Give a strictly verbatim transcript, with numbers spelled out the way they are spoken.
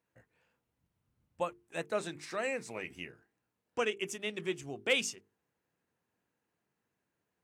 But that doesn't translate here. But it's an individual basis.